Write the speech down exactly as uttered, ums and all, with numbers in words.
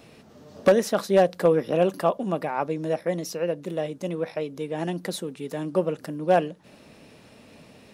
badi shakhsiyaadka oo xilalka u magacaabay madaxweyne Saciid Cabdullaahi Dani waxay deegaanaan ka soo jeedaan gobolka Nugaal